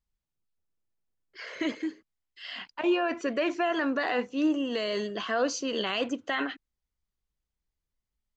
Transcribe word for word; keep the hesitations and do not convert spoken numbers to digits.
ايوه تصدقي فعلا بقى في ال- الحواوشي العادي بتاعنا.